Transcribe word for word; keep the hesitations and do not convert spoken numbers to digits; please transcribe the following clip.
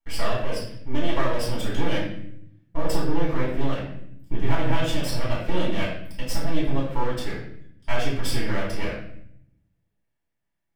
yourself, as many of our listeners are doing, well, it's a really great feeling. If you haven't had a chance to have that feeling yet, it's something you can look forward to as you pursue your idea.